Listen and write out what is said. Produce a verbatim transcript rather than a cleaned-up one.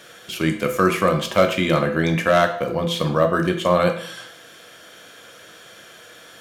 This week the first run's touchy on a green track, but once some rubber gets on it,